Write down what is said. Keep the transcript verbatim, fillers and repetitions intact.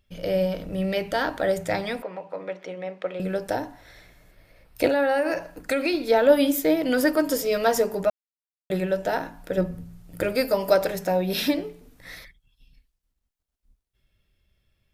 eh, mi meta para este año como convertirme en políglota, que la verdad creo que ya lo hice, no sé cuántos idiomas se ocupa políglota, pero creo que con cuatro está bien.